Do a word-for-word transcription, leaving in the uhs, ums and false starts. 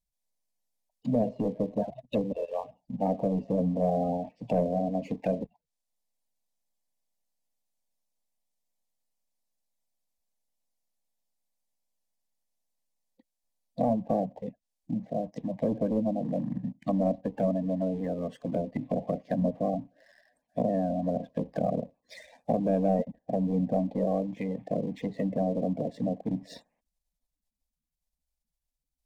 Beh, sì, effettivamente è vero. Napoli sembra cioè, è una città che... No, infatti, infatti, ma poi Torino non, non- non me l'aspettavo nemmeno io, l'ho scoperto tipo qualche anno fa, e non me l'aspettavo. Vabbè, dai, ho vinto anche oggi, poi ci sentiamo per un prossimo quiz.